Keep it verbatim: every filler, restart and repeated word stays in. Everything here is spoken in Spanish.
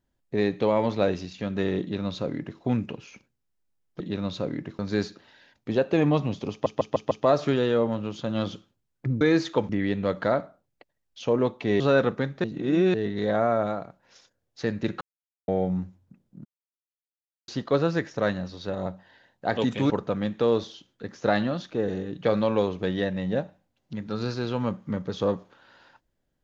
eh, tomamos la decisión de irnos a vivir juntos, de irnos a vivir. Entonces, pues ya tenemos nuestros pas- pas- pas- espacio, ya llevamos dos años pues conviviendo acá, solo que o sea, de repente eh, llegué a sentir como sí, cosas extrañas, o sea, Ok, actitudes, comportamientos extraños que yo no los veía en ella. Y entonces eso me, me empezó